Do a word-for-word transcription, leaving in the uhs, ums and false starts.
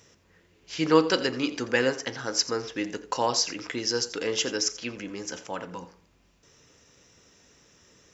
He noted the need to balance enhancements with the cost increases to ensure the scheme remains affordable